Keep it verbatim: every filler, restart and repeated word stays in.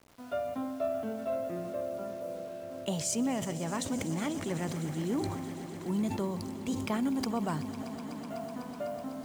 Ε, σήμερα θα διαβάσουμε την άλλη πλευρά του βιβλίου, που είναι το «Τι κάνω με τον μπαμπά».